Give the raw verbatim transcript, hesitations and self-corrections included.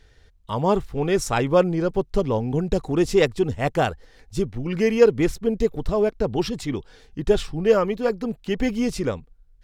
আমার ফোনে সাইবার নিরাপত্তা লঙ্ঘনটা করেছে একজন হ্যাকার, যে বুলগেরিয়ার বেসমেন্টে কোথাও একটা বসেছিল। এটা শুনে আমি তো একদম কেঁপে গিয়েছিলাম!